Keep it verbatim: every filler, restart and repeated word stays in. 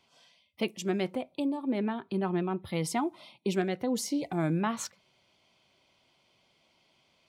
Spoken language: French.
Fait que je me mettais énormément, énormément de pression et je me mettais aussi un masque.